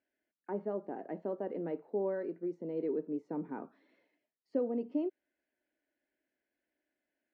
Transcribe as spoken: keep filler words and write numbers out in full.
I felt that. I felt that in my core. It resonated with me somehow. So when it came